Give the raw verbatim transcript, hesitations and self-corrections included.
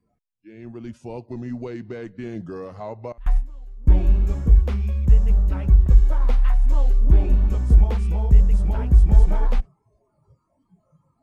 You ain't really fuck with me way back then, girl. How about I smoke roll up the weed and ignite the fire. I smoke roll up, smoke, smoke, and ignite, smoke, smoke.